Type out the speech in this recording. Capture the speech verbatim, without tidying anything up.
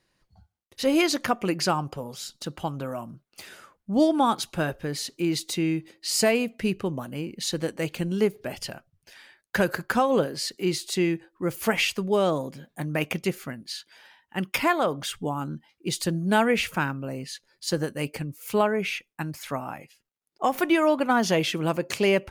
So here's a couple examples to ponder on. Walmart's purpose is to save people money so that they can live better. Coca-Cola's is to refresh the world and make a difference. And Kellogg's one is to nourish families so that they can flourish and thrive. Often your organisation will have a clear